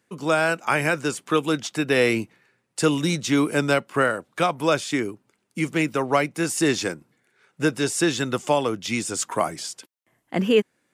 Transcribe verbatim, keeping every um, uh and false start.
Glad I had this privilege today to lead you in that prayer. God bless you. You've made the right decision, the decision to follow Jesus Christ. And here